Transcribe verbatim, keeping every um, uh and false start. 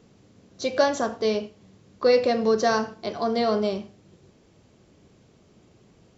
Chicken Satay Kueh Kemboja and Ondeh Ondeh